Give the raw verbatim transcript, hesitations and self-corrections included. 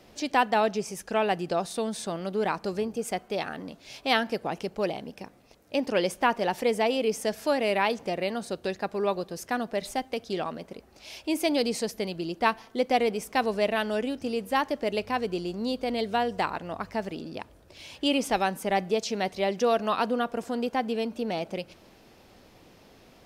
Città da oggi si scrolla di dosso un sonno durato ventisette anni e anche qualche polemica. Entro l'estate la Fresa Iris forerà il terreno sotto il capoluogo toscano per sette chilometri. In segno di sostenibilità, le terre di scavo verranno riutilizzate per le cave di lignite nel Val d'Arno, a Cavriglia. Iris avanzerà dieci metri al giorno ad una profondità di venti metri.